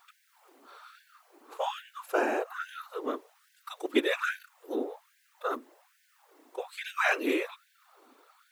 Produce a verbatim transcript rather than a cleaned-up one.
ขออยู่กับแฟนนะคือแบบก็กูผิดเองแหละกูแบบกูคิดแรงเอง